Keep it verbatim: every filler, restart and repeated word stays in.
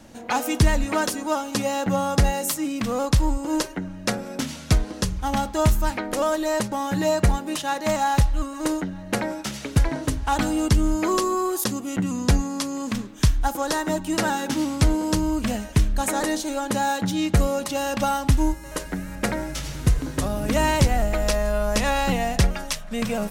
I fi tell you what you want, yeah, but merci beaucoup. I want to fight, oh, les pon, les pon, be shade I do. I do you do, Scooby-Doo. I fall I make you my boo, yeah. Cause I dey on that Chico, J bamboo. Oh yeah, yeah, oh yeah, yeah. Me girl